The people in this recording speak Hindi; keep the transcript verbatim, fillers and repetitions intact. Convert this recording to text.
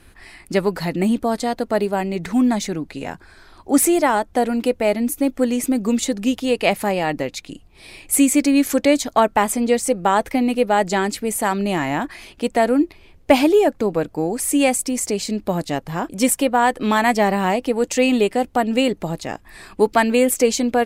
जब वो घर नहीं पहुंचा तो परिवार ने ढूंढना शुरू किया। उसी रात तरुण के पेरेंट्स ने पुलिस में गुमशुदगी की एक एफ आई आर दर्ज की। सीसीटीवी फुटेज और पैसेंजर से बात करने के बाद जांच में सामने आया कि तरुण पहली अक्टूबर को सी एस टी स्टेशन पहुंचा था, जिसके बाद माना जा रहा है कि वो ट्रेन लेकर पनवेल पहुंचा। वो पनवेल स्टेशन पर